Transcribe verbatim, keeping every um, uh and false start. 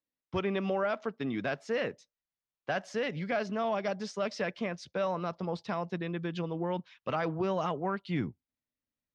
putting in more effort than you. That's it. That's it. You guys know I got dyslexia. I can't spell. I'm not the most talented individual in the world, but I will outwork you.